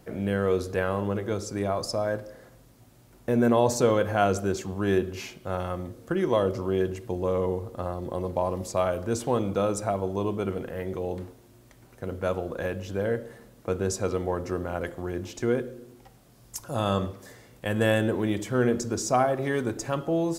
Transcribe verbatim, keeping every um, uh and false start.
It narrows down when it goes to the outside. And then also it has this ridge, um, pretty large ridge below um, on the bottom side. This one does have a little bit of an angled, kind of beveled edge there, but this has a more dramatic ridge to it. Um, and then when you turn it to the side here, the temples,